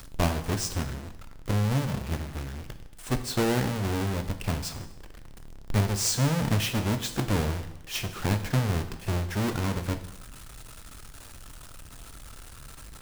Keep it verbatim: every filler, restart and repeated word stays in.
By this time, the moon had arrived, footsore and weary at the castle, and as soon as she reached the door, she cracked her whip and drew out of it